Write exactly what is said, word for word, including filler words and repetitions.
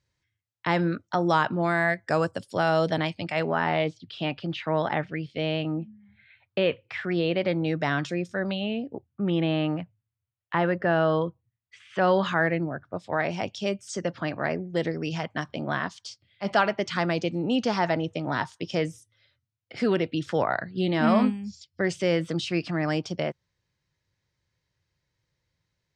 I'm a lot more go with the flow than I think I was. You can't control everything. It created a new boundary for me, meaning I would go so hard in work before I had kids to the point where I literally had nothing left. I thought at the time I didn't need to have anything left because who would it be for, you know, mm. versus I'm sure you can relate to this.